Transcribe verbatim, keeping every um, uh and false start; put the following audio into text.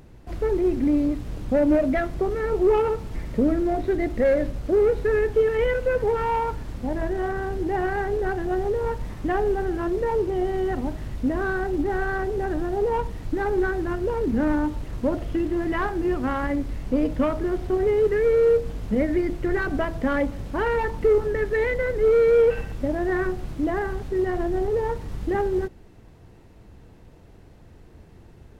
Dans l'église, on me regarde comme un roi, tout le monde se dépêche pour se tirer de moi. La la la la la la la la la la la la la la au-dessus de la muraille, et quand le soleil brille, évite la bataille à tous mes ennemis. La la la la la la la la la.